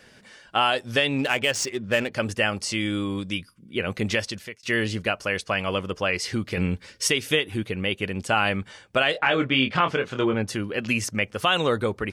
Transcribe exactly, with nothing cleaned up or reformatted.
Uh, then I guess it, then it comes down to the, you know, congested fixtures. You've got players playing all over the place who can stay fit, who can make it in time. But I, I would be confident for the women to at least make the final or go pretty